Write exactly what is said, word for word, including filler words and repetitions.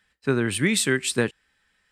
So there's research that